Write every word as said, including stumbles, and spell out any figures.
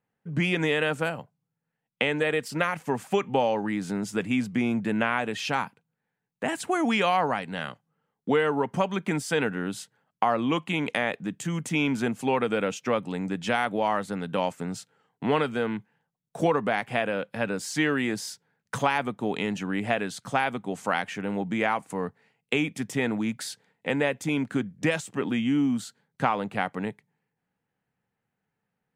be in the N F L, and that it's not for football reasons that he's being denied a shot. That's where we are right now, where Republican senators are looking at the two teams in Florida that are struggling, the Jaguars and the Dolphins. One of them, quarterback, had a had a serious clavicle injury, had his clavicle fractured, and will be out for eight to ten weeks. And that team could desperately use Colin Kaepernick.